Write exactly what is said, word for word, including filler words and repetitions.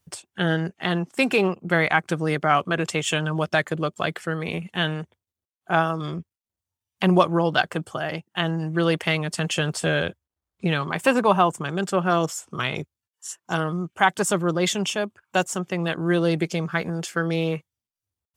and and thinking very actively about meditation and what that could look like for me, and um and what role that could play, and really paying attention to, you know, my physical health, my mental health, my um practice of relationship. That's something that really became heightened for me